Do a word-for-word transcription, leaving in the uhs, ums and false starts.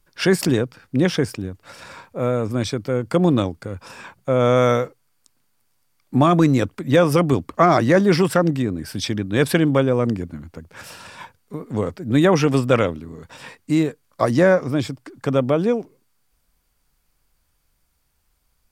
Шесть лет. Мне шесть лет. Значит, коммуналка. Мамы нет. Я забыл. А, я лежу с ангиной с очередной. Я все время болел ангинами. Вот. Но я уже выздоравливаю. И, а я, значит, когда болел,